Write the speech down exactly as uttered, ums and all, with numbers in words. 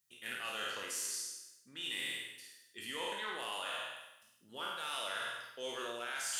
in other places. Meaning, if you open your wallet, one dollar over the last